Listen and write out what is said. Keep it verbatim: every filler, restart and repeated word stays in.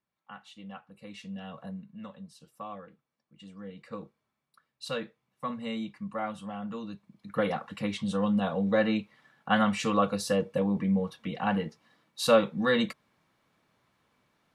actually in the application now and not in Safari, which is really cool. So from here you can browse around. All the great applications are on there already, and I'm sure, like I said, there will be more to be added. So really